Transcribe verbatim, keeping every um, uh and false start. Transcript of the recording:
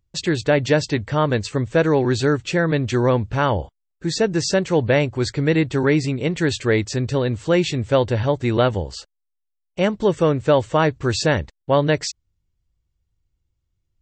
Investors Digested comments from Federal Reserve Chairman Jerome Powell, who said the central bank was committed to raising interest rates until inflation fell to healthy levels. Amplifone fell five percent, while Next